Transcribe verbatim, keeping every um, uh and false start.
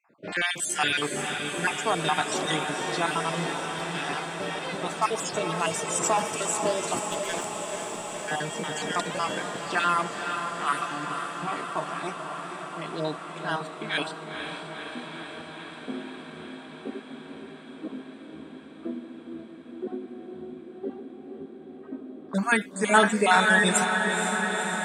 Okay, so next one actually jam. The first thing nice and soft as possible. And so it's not about the jam. And very probably it will sound good. Oh my god, guys.